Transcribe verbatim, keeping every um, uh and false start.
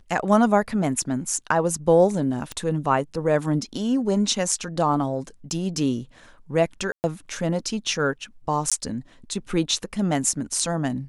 At one of our commencements, I was bold enough to invite the Reverend E. Winchester Donald, D D, rector of Trinity Church, Boston, to preach the commencement sermon.